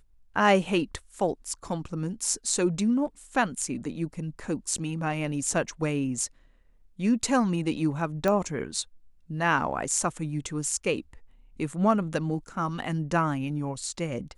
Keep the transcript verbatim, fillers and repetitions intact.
I hate false compliments, so do not fancy that you can coax me by any such ways. You tell me that you have daughters. Now I suffer you to escape, if one of them will come and die in your stead.